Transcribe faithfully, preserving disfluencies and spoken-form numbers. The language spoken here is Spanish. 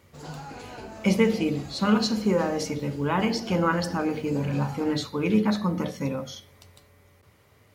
Es decir, son las sociedades irregulares que no han establecido relaciones jurídicas con terceros.